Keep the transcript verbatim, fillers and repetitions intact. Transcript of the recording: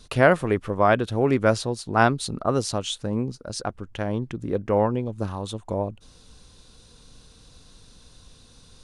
carefully provided holy vessels, lamps, and other such things as appertain to the adorning of the house of God.